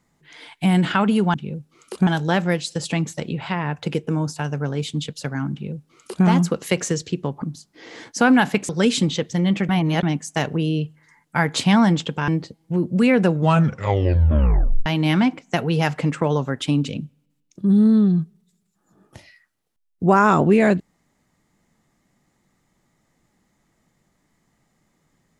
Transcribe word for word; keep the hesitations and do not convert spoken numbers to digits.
And how do you want to kind of leverage the strengths that you have to get the most out of the relationships around you? Oh. That's what fixes people problems. So I'm not fixing relationships and interdynamics that we are challenged by. And we are the one dynamic that we have control over changing. Mm. Wow. We are